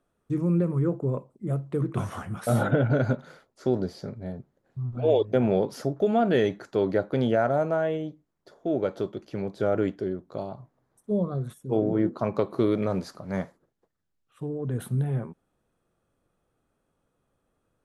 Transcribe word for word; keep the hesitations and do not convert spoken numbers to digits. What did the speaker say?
自分でもよくやってると思います。そうですよね。もう、でも、そこまで行くと逆にやらない方がちょっと気持ち悪いというか、そうなんですよ。そういう感覚なんですかね。そうですね。